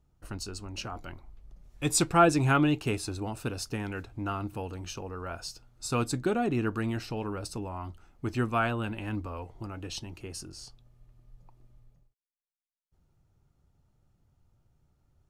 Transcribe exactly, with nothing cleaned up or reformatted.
preferences when shopping. It's surprising how many cases won't fit a standard non-folding shoulder rest, so it's a good idea to bring your shoulder rest along with your violin and bow when auditioning cases.